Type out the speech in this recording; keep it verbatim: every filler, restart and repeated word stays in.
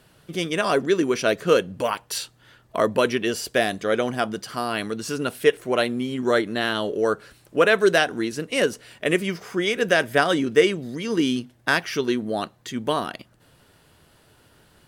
thinking, you know, I really wish I could, but our budget is spent, or I don't have the time, or this isn't a fit for what I need right now, or whatever that reason is. And if you've created that value, they really actually want to buy.